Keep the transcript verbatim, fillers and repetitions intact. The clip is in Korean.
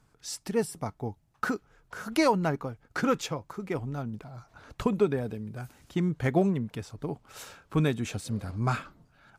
스트레스 받고 크, 크게 혼날 걸. 그렇죠. 크게 혼납니다. 돈도 내야 됩니다. 김배공님께서도 보내주셨습니다. 마